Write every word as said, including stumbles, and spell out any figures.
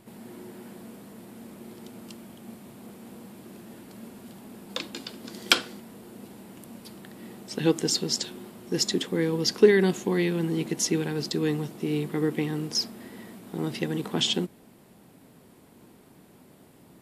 So I hope this was t this tutorial was clear enough for you, and then you could see what I was doing with the rubber bands. Um, if you have any questions.